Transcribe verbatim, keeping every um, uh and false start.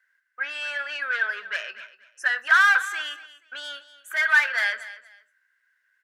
Really, really big. So if y'all see me sit like this,